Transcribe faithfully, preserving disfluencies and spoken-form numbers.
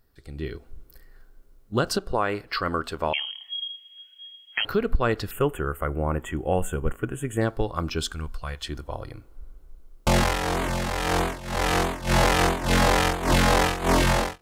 it can do. Let's apply tremor to volume. I could apply it to filter if I wanted to also, but for this example, I'm just going to apply it to the volume.